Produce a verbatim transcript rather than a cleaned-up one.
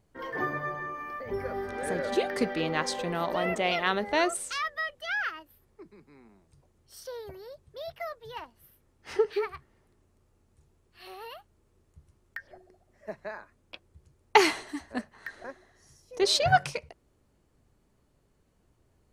So you could be an astronaut one day, Amethyst. Does she look...